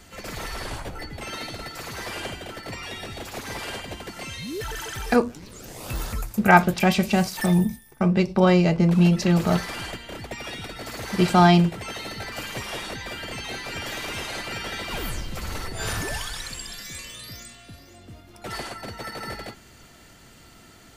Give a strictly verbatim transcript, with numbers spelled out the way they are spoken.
Oh. Grab the treasure chest from, from Big Boy. I didn't mean to, but... be fine.